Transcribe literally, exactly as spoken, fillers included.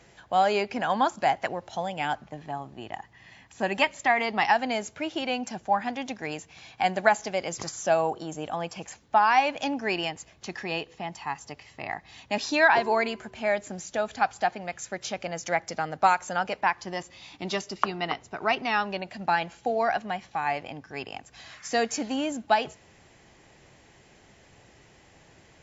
Well, you can almost bet that we're pulling out the Velveeta. So to get started, my oven is preheating to four hundred degrees, and the rest of it is just so easy. It only takes five ingredients to create fantastic fare. Now here I've already prepared some stovetop stuffing mix for chicken as directed on the box, and I'll get back to this in just a few minutes. But right now I'm going to combine four of my five ingredients. So to these bites